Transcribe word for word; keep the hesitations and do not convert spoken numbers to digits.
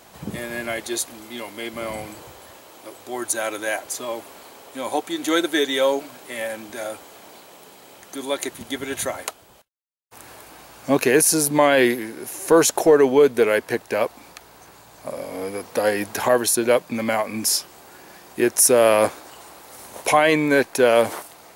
and then I just, you know, made my own boards out of that. So, you know, hope you enjoy the video, and uh, good luck if you give it a try. Okay, this is my first cord of wood that I picked up, uh, that I harvested up in the mountains. It's uh, pine that uh,